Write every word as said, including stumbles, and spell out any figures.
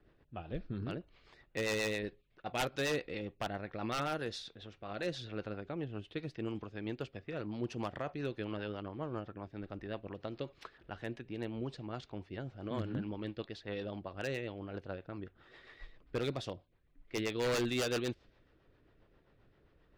Vale. Uh-huh. ¿Vale? Eh, aparte, eh, para reclamar es, esos pagarés, esas letras de cambio, esos cheques, tienen un procedimiento especial, mucho más rápido que una deuda normal, una reclamación de cantidad. Por lo tanto, la gente tiene mucha más confianza, ¿no? Uh-huh. En el momento que se da un pagaré o una letra de cambio. ¿Pero qué pasó? Que llegó el día del vencimiento